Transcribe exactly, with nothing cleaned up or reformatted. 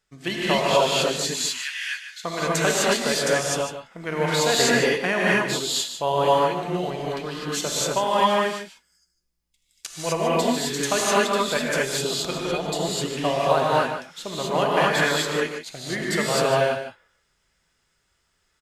V car shapes. So I'm going to take this vector, I'm going to offset it outwards by zero point three seven five. And what I want to do is take those vectors and put them onto the V car layer. So I'm going to right mouse click, so move to layer.